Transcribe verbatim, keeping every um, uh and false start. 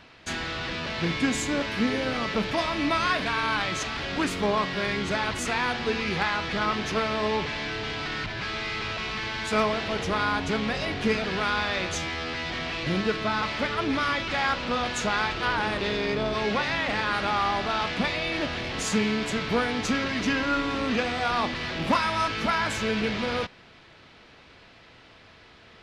They disappear before my eyes, wish for things that sadly have come true. So if I tried to make it right, and if I found my appetite, I'd eat away at all the pain seemed to bring to you, yeah. While I'm crashing, you move.